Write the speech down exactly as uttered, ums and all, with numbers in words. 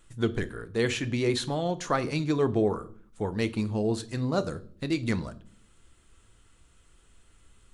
The picker. There should be a small triangular borer for making holes in leather and a gimlet.